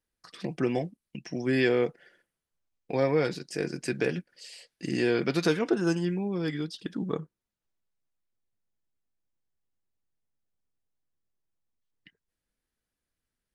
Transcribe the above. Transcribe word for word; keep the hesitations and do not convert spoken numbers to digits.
tout simplement. On pouvait, heu ouais, ouais, elles étaient elles étaient belles et heu, bah, toi, tu as vu un peu des animaux, heu, exotiques et tout ou pas?